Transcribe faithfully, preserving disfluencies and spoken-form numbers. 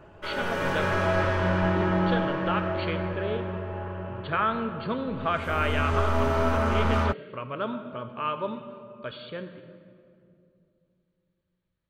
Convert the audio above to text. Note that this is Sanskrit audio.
क्षेत्रे झाङ्गझुङ् भाषायाः संस्कृतेः च प्रबलं प्रभावं पश्यन्ति।